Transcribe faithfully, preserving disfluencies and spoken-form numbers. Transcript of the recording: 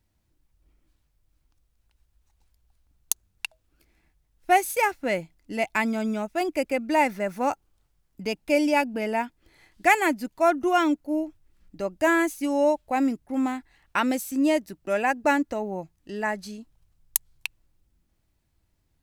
Ƒe sia ƒe le anyɔnyɔ ƒe ŋkeke blaeve-vɔ-ɖekɛlia gbe la, Ghana dukɔ ɖoa ŋku dɔ gã siwo Kwame Nkrumah, ame si nye dukplɔla gbãtɔ wɔ la dzi.